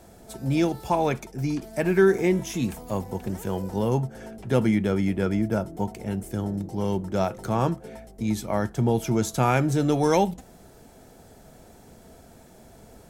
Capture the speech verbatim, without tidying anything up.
Neil Pollack, the editor-in-chief of Book and Film Globe, w w w dot book and film globe dot com. These are tumultuous times in the world.